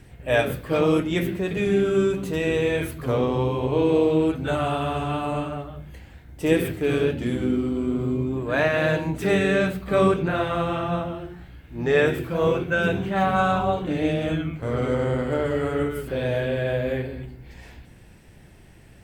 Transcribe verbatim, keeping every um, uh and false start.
F code yif kadu tif code na. Tif kadu and tif code na. Nif code the cal imperfect.